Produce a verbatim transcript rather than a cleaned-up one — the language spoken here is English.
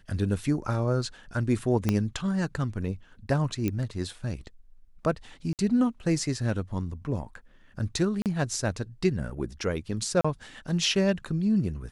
and in a few hours, and before the entire company, Doughty met his fate. But he did not place his head upon the block until he had sat at dinner with Drake himself and shared communion with